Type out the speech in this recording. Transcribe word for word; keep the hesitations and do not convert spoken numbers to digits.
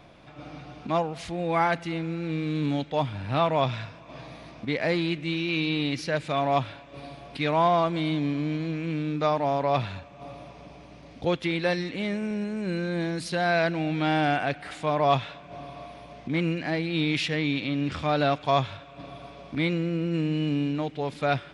مرفوعة مطهرة بأيدي سفرة كرام بررة قتل الإنسان ما أكفره من أي شيء خلقه من نطفة